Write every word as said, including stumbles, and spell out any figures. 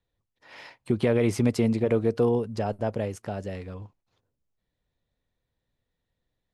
क्योंकि अगर इसी में चेंज करोगे तो ज़्यादा प्राइस का आ जाएगा वो।